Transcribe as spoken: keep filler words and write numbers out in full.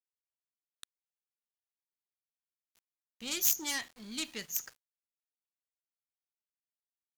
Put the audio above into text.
Песня Липецк.